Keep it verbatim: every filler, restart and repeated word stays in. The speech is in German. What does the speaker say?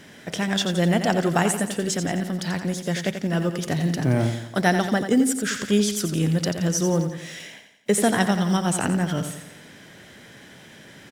Das klang ja schon sehr nett, aber du weißt natürlich am Ende vom Tag nicht, wer steckt denn da wirklich dahinter. Ja. Und dann nochmal ins Gespräch zu gehen mit der Person, ist dann einfach nochmal was anderes.